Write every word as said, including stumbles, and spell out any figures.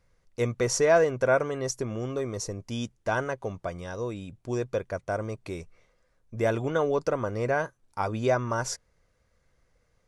Empecé a adentrarme en este mundo y me sentí tan acompañado y pude percatarme que, de alguna u otra manera, había más